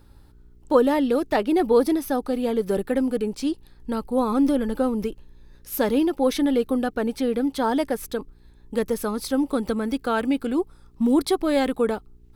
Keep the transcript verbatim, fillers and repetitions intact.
పొలాల్లో తగిన భోజన సౌకర్యాలు దొరకడం గురించి నాకు ఆందోళనగా ఉంది. సరైన పోషణ లేకుండా పనిచేయడం చాలా కష్టం. గత సంవత్సరం కొంతమంది కార్మికులు మూర్ఛపోయారు కూడా.